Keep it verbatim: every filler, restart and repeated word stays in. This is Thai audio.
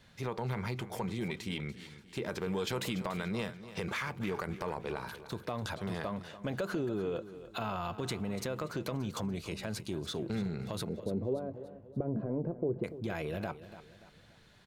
ที่เราต้องทำให้ทุกคนที่อยู่ในทีมที่อาจจะเป็น virtual team ตอนนั้นเนี่ยเห็นภาพเดียวกันตลอดเวลาถูกต้องครับถูกต้องมันก็คือโปรเจกต์แมเนเจอร์ก็คือต้องมี communication skill สูงพอสมควรเพราะว่าบางครั้งถ้าโปรเจกต์ใหญ่ระดับ